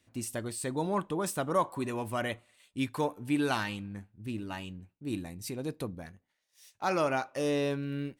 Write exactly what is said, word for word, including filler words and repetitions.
artista che seguo molto. Questa però qui devo fare i co- Villain Villain Villain, sì, l'ho detto bene. Allora, ehm,